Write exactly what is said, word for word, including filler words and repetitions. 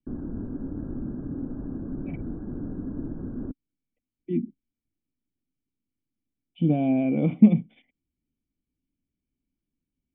Y- Claro.